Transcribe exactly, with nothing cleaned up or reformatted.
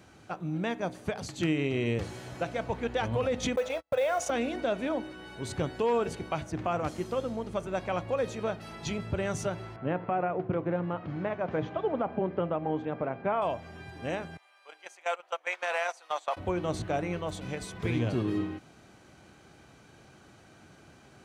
A Mega Fest. Daqui a pouquinho tem a coletiva de imprensa ainda, viu? Os cantores que participaram aqui, todo mundo fazendo aquela coletiva de imprensa, né, para o programa Mega Fest. Todo mundo apontando a mãozinha para cá, ó, né? Porque esse garoto também merece o nosso apoio, nosso carinho, nosso respeito. Obrigado.